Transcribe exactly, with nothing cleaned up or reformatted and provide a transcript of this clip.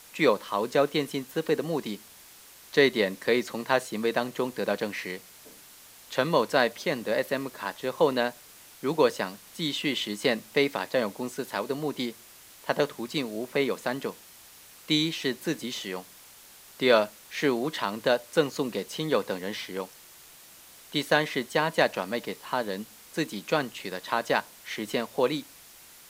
具有逃交电信资费的目的，这一点可以从他行为当中得到证实。陈某在骗得 S M 卡之后呢，如果想继续实现非法占有公司财物的目的，他的途径无非有三种：第一是自己使用，第二是无偿的赠送给亲友等人使用，第三是加价转卖给他人，自己赚取的差价实现获利。